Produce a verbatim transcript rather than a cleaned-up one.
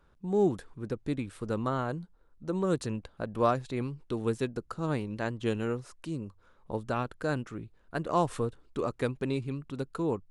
Moved with a pity for the man, the merchant advised him to visit the kind and generous king of that country and offered to accompany him to the court.